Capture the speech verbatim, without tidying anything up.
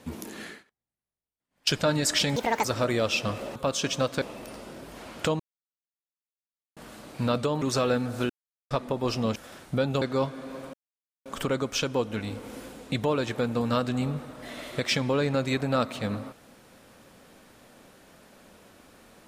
Czytanie z Księgi Zachariasza. Patrzeć na te tom na dom Jeruzalem wylewa pobożność. Będą tego, którego przebodli i boleć będą nad nim, jak się boleje nad jedynakiem.